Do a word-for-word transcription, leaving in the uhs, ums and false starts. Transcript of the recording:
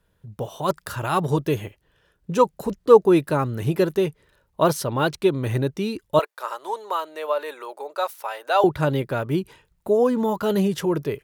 बहुत खराब होते हैं जो खुद तो कोई काम नहीं करते और समाज के मेहनती और कानून मानने वाले लोगों का फ़ायदा उठाने का भी कोई मौका नहीं छोड़ते।